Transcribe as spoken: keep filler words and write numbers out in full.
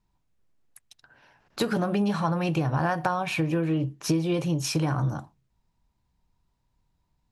就可能比你好那么一点吧，但当时就是结局也挺凄凉的。